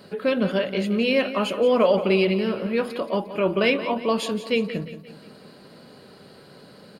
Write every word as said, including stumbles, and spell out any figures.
Wurkkundige is mear as oare opliedingen rjochte op probleemoplossend tinken.